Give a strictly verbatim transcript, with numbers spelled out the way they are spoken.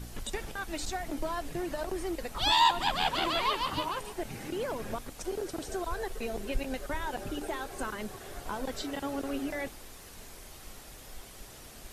stripped off his shirt and glove, threw those into the crowd, and ran across the field while the teams were still on the field, giving the crowd a peace out sign. I'll let you know when we hear it.